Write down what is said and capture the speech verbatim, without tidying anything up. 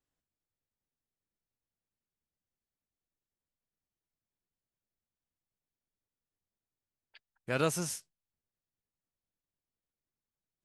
Ja, das ist,